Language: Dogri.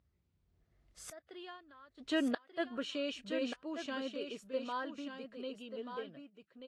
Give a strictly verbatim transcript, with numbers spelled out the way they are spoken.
सत्रिया नाच च नाटक विशेष वेशभूषाएं दे इस्तेमाल भी दिखने गी मिलदे न।